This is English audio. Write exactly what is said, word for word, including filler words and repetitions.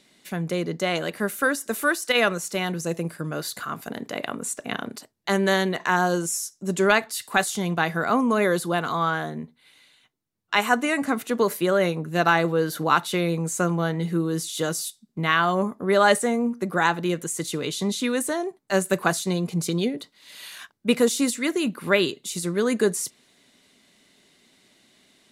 from day to day. Like her first, the first day on the stand was, I think, her most confident day on the stand. And then as the direct questioning by her own lawyers went on, I had the uncomfortable feeling that I was watching someone who was just now realizing the gravity of the situation she was in as the questioning continued. Because she's really great. She's a really good speaker.